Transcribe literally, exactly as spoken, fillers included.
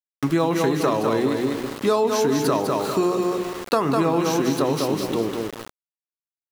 标水藻为标水藻科荡标水藻属的动物。